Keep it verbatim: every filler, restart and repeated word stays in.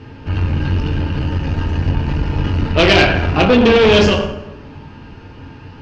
Okay, I've been doing this